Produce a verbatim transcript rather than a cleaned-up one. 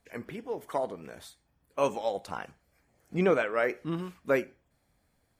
and people have called him this, of all time. You know that, right? Mm-hmm. Like,